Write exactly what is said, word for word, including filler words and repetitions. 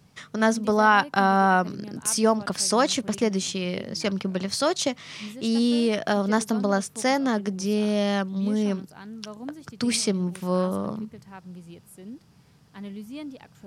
У нас была э, съемка в Сочи, последующие съемки были в Сочи, и э, у нас там была сцена, где мы тусим в